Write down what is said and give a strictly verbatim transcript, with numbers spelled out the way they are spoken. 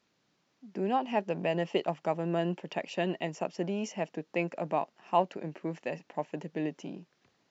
do not have the benefit of government protection and subsidies have to think about how to improve their profitability